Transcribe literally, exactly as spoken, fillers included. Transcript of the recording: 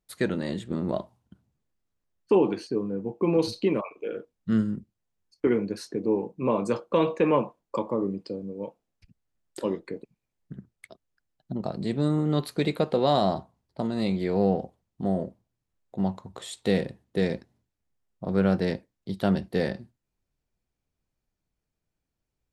つけるね、自分は。そうですよね。僕も好きなんでうん。作るんですけど、まあ若干手間かかるみたいのはあるけど。なんか自分の作り方は、玉ねぎをもう細かくして、で、油で炒めて、